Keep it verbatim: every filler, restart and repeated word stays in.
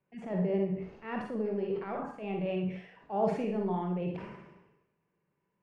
have been absolutely outstanding all season long. They